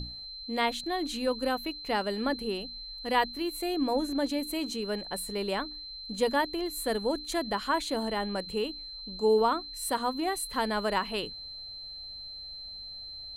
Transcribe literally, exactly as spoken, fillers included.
National geographic ट्रॅव्हलमध्ये रात्रीचे मौजमजेचे जीवन असलेल्या जगातील सर्वोच्च दहा शहरांमध्ये गोवा सहाव्या स्थानावर आहे.